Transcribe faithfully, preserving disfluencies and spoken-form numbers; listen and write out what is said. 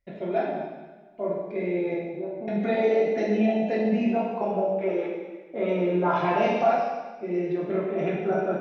el problema, porque yo siempre tenía entendido como que eh, las arepas, que yo creo que es el plato